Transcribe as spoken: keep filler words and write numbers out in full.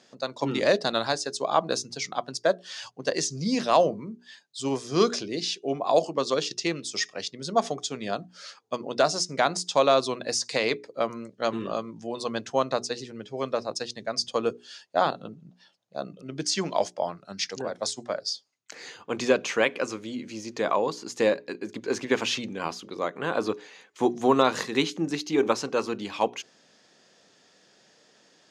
und dann kommen mhm. die Eltern, dann heißt es jetzt so Abendessentisch und ab ins Bett und da ist nie Raum so wirklich, um auch über solche Themen zu sprechen. Die müssen immer funktionieren und das ist ein ganz toller, so ein Escape, ähm, mhm. ähm, wo unsere Mentoren tatsächlich und Mentorinnen da tatsächlich eine ganz tolle, ja, eine Beziehung aufbauen ein Stück ja. weit, was super ist. Und dieser Track, also wie, wie sieht der aus? Ist der, es gibt, es gibt ja verschiedene, hast du gesagt, ne? Also wo, wonach richten sich die und was sind da so die Haupt...